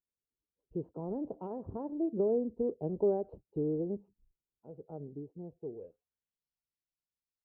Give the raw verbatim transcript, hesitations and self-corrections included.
His comments are hardly going to encourage tourism and business to West.